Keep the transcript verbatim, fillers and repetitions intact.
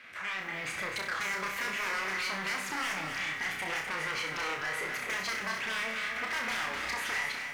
Prime Minister declared the federal election this morning as the opposition delivers its budget reply with a vow to slash